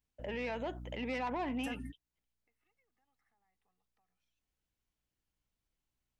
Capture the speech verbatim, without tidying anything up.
الرياضات اللي بيلعبوها هناك.